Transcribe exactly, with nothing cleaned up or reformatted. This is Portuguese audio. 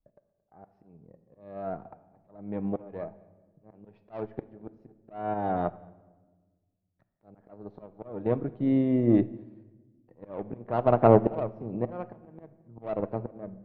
assim, é, aquela memória, né, nostálgica de você estar tá na casa da sua avó. Eu lembro que é, eu brincava na casa dela, assim, nem era na casa da minha avó, era na casa da minha